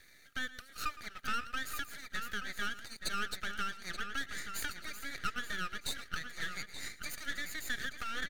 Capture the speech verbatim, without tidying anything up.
बंदूकों के मुकाम में सफी दस्तावेजात की जांच पड़ताल के अमल में सख्ती से अमल दरामद शुरू कर दिया है, जिसकी वजह से सरहद पार